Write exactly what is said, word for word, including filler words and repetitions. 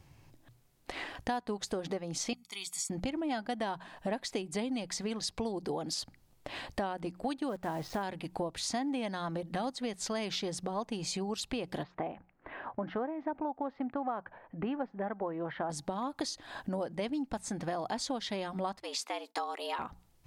Tā tūkstoš deviņsimt trīsdesmit pirmajā gadā rakstīja dzejnieks Vilis Plūdons. Tādi kuģotāji sargi kopš sendienām ir daudz viet slējušies Baltijas jūras piekrastē. Un šoreiz aplūkosim tuvāk divas darbojošās bākas no deviņpadsmit vēl esošajām Latvijas teritorijā.